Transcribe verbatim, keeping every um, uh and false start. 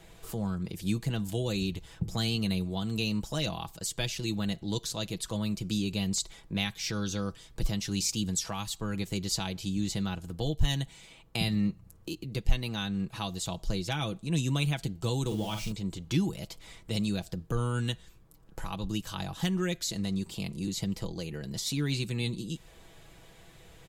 form, if you can avoid playing in a one-game playoff, especially when it looks like it's going to be against Max Scherzer, potentially Steven Strasburg if they decide to use him out of the bullpen, and depending on how this all plays out, you know, you might have to go to Washington to do it. Then you have to burn probably Kyle Hendricks, and then you can't use him till later in the series. Even in